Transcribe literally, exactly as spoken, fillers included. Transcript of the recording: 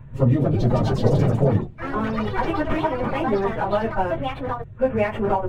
From you and the Chicago system for you. Um, I think the thing is, the thing is, a lot of uh, good reaction with all the